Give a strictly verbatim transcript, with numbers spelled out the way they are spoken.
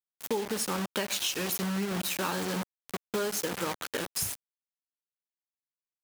focus on textures and moods rather than closer rock riffs.